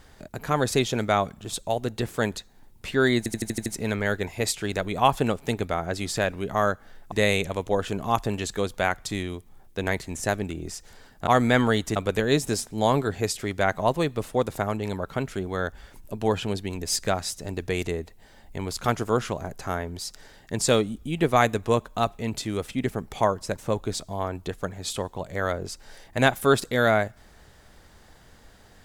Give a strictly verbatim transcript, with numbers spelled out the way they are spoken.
a conversation about just all the different periods in American history that we often don't think about. As you said, we, our day of abortion often just goes back to the nineteen seventies. Our memory, to, but there is this longer history back all the way before the founding of our country where abortion was being discussed and debated and was controversial at times. And so you divide the book up into a few different parts that focus on different historical eras. And that first era